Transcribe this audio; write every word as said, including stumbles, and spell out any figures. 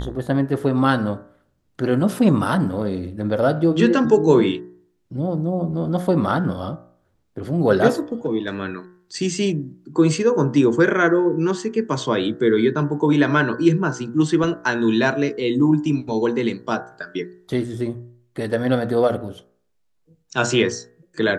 supuestamente fue mano, pero no fue mano, eh. En verdad yo vi Yo el tampoco gol. vi. No, no, no, no fue mano, ¿ah? Pero fue un Yo golazo. tampoco vi la mano. Sí, sí, coincido contigo. Fue raro. No sé qué pasó ahí, pero yo tampoco vi la mano. Y es más, incluso iban a anularle el último gol del empate también. Sí, sí, sí. Que también lo metió Barcos. Así es, claro.